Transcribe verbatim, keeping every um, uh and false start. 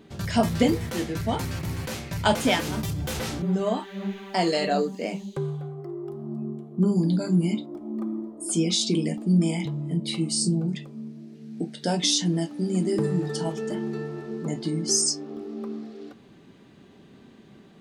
Hva venter du på? Athena, nå eller aldri. Noen ganger sier stillheten mer enn tusen ord. Oppdag skjønnheten i det uuttalte med dus.